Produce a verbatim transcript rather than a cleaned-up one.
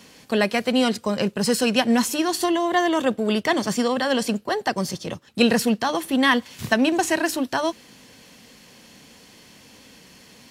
con la que ha tenido el, el proceso hoy día no ha sido solo obra de los republicanos, ha sido obra de los cincuenta consejeros. Y el resultado final también va a ser resultado